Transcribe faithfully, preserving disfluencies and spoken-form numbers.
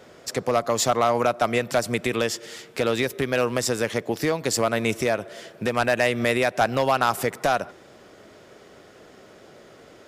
que pueda causar la obra, también transmitirles que los diez primeros meses de ejecución, que se van a iniciar de manera inmediata, no van a afectar